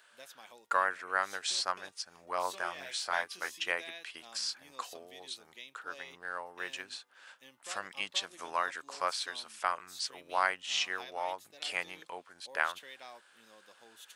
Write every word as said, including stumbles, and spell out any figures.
guarded around their summits and well down their sides by jagged peaks and cols and curving mural ridges. From each of the larger clusters of fountains, a wide sheer walled canyon opens down.